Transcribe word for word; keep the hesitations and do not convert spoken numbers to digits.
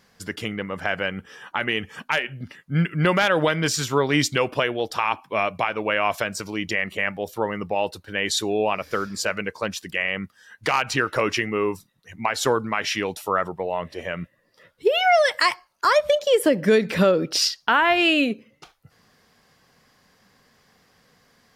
the kingdom of heaven. I mean, I n- no matter when this is released, no play will top, uh, by the way, offensively, Dan Campbell throwing the ball to Penei Sewell on a third and seven to clinch the game. God tier coaching move. My sword and my shield forever belong to him. He really, I, I think he's a good coach. I,